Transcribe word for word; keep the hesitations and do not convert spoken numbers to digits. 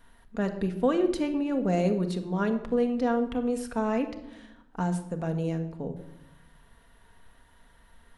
But before you take me away, would you mind pulling down Tommy's kite? Asked the bunny uncle.